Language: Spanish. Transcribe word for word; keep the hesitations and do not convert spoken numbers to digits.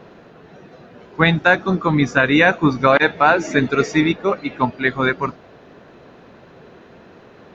Cuenta con comisaría, juzgado de paz, centro cívico y complejo deportivo.